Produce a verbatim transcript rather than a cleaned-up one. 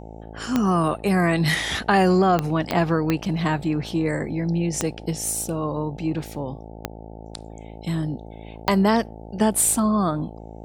Oh, Aaron, I love whenever we can have you here. Your music is so beautiful. And and that that song